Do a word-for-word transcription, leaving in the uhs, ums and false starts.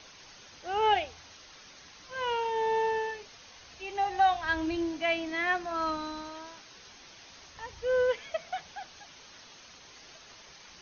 Uy! Uy! Kinulong ang minggay na mo. Ako!